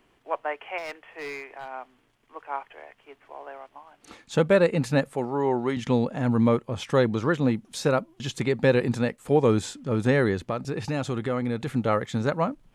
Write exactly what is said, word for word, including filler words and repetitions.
what they can to um, look after our kids while they're online. So Better Internet for Rural, Regional and Remote Australia was originally set up just to get better internet for those those areas, but it's now sort of going in a different direction. Is that right?